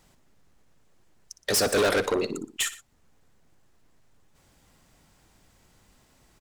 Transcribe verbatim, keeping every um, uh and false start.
Esa te la recomiendo mucho.